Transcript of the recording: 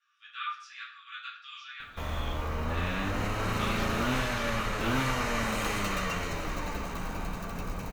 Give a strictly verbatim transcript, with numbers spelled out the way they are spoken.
Wydawcy, jako redaktorzy, jako...